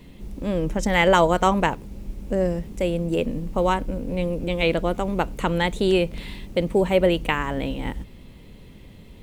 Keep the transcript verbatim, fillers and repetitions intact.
อืมเพราะฉะนั้นเราก็ต้องแบบเออใจเย็นๆเพราะว่ายังยังไงเราก็ต้องแบบทำหน้าที่เป็นผู้ให้บริการอะไรเงี้ย